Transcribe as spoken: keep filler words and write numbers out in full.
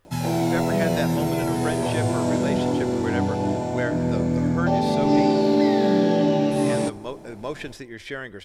You've ever had that moment in a friendship or relationship or whatever where the, the hurt is so deep and the mo- emotions that you're sharing are